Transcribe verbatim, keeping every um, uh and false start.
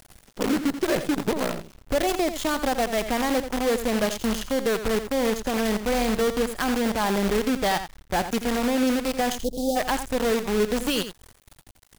Rrjetet fshatrave dhe kanalet kryese Bashkinë Shkodër prej kohësh kanë rënë prej ndotjes ambientale ndër vite, pra këtij fenomeni nuk i ka shpëtuar as përroj buri të zi.